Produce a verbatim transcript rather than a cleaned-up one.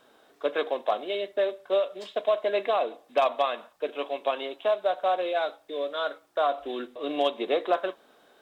către companie este că nu se poate legal da bani către companie, chiar dacă are ea acționar statul în mod direct, la fel